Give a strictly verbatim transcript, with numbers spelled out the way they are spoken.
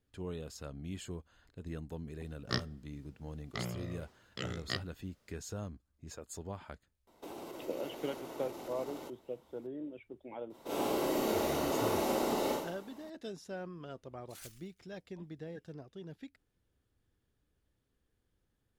فيكتوريا سام ميشو الذي ينضم إلينا الآن بجود مورنينج أستراليا. أهلا وسهلا فيك سام، يسعد صباحك. أشكرك أستاذ فارس وأستاذ سليم، أشكركم على الاستضافة. بداية سام طبعا رحب بيك، لكن بداية أعطينا فكرة